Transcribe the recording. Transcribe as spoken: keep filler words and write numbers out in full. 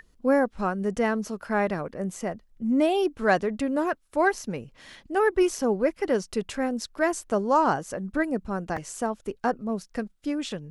Whereupon the damsel cried out and said, Nay, brother, do not force me, nor be so wicked as to transgress the laws and bring upon thyself the utmost confusion.